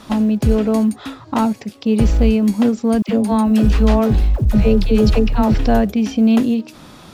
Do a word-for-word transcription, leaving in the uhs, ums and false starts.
devam ediyorum. Artık geri sayım hızla devam ediyor ve gelecek hafta dizinin ilk